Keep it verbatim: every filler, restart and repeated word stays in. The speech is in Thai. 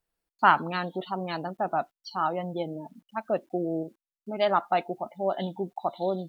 สามงานกูทำงานตั้งแต่แบบเช้ายันเย็นอะถ้าเกิดกูไม่ได้รับไปกูขอโทษอันนี้กูขอโทษจ